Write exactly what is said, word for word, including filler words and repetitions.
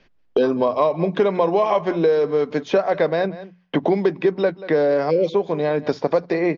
الم... اه ممكن المروحه في ال... في الشقه كمان تكون بتجيب لك آه، هواء سخن، يعني انت استفدت ايه؟